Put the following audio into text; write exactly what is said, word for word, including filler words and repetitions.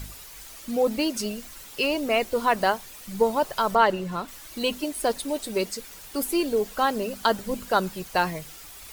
ਮੋਦੀ ਜੀ, ਇਹ ਮੈਂ ਤੁਹਾਡਾ ਬਹੁਤ ਆਭਾਰੀ ਹਾਂ, ਲੇਕਿਨ ਸੱਚਮੁੱਚ ਵਿੱਚ ਤੁਸੀਂ ਲੋਕਾਂ ਨੇ ਅਦਭੁਤ ਕੰਮ ਕੀਤਾ ਹੈ।